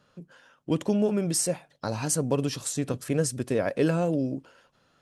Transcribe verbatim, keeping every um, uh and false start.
وتكون مؤمن بالسحر على حسب برضو شخصيتك. في ناس بتعقلها